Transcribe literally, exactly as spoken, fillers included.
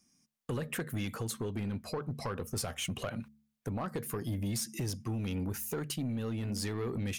Electric vehicles will be an important part of this action plan. The market for E Vs is booming with thirty million zero-emission